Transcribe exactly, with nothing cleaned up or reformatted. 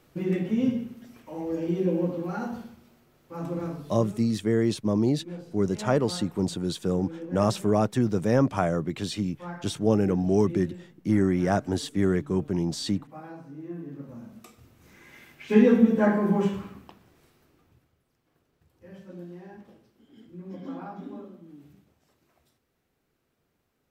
Of these various mummies, for the title sequence of his film, Nosferatu the Vampire, because he just wanted a morbid, eerie, atmospheric opening sequence.